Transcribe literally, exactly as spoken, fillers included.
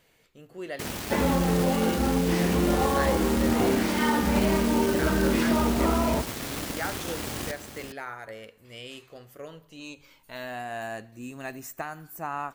in cui la limitazione il viaggio interstellare nei confronti eh, di una distanza